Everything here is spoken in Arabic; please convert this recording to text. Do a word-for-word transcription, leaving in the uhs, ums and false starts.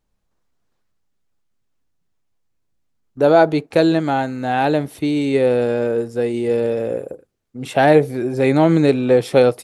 ده بقى بيتكلم عن عالم فيه آه، زي آه، مش عارف، زي نوع من الشياطين